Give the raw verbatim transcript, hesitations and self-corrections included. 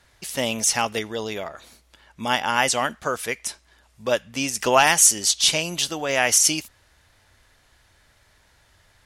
things how they really are. My eyes aren't perfect, but these glasses change the way I see things.